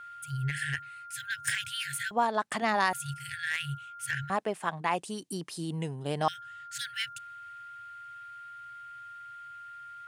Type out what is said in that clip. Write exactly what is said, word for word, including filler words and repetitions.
นี้นะคะสำหรับใครที่อยากทราบว่าลัคนาราศีคืออะไรสามารถไปฟังได้ที่ อี พี หนึ่งเลยเนาะส่วนเว็บ